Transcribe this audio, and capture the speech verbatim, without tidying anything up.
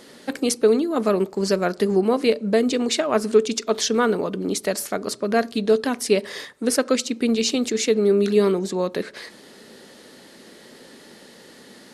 Jak nie spełniła warunków zawartych w umowie, będzie musiała zwrócić otrzymaną od Ministerstwa Gospodarki dotację w wysokości pięćdziesiąt siedem milionów złotych.